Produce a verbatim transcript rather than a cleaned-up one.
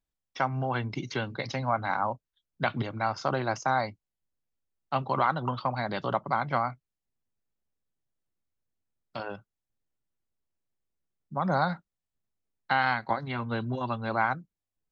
Trong mô hình thị trường cạnh tranh hoàn hảo, đặc điểm nào sau đây là sai? Ông có đoán được luôn không hay là để tôi đọc đáp án cho? Ờ, đoán được á. A. Có nhiều người mua và người bán.